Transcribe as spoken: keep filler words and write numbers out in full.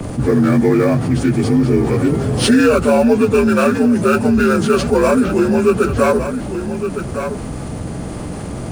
Terminando ya instituciones educativas. Sí, acabamos de terminar el comité de convivencia escolar y pudimos detectar, y pudimos detectar